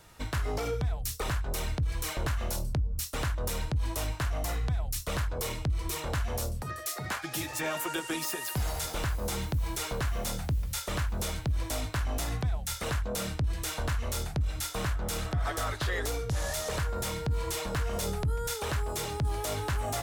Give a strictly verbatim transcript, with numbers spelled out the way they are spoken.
Down for the basics. I got a chance.